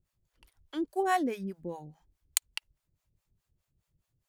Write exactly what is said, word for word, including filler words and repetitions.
Ŋkua le yibɔ.